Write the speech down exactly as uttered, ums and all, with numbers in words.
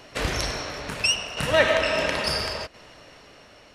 Click.